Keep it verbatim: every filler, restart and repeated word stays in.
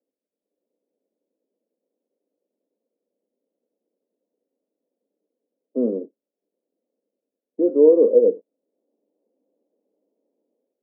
Hımm. Yo, doğru, evet.